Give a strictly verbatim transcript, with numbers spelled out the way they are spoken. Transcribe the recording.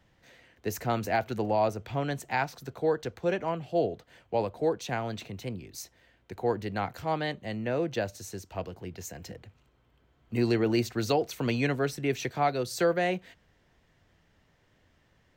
This comes after the law's opponents asked the court to put it on hold while a court challenge continues. The court did not comment, and no justices publicly dissented. Newly released results from a University of Chicago survey